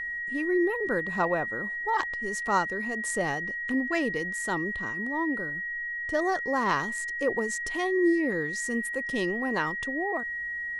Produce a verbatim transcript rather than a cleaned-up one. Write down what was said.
He remembered, however, what his father had said, and waited some time longer, till at last it was ten years since the king went out to war.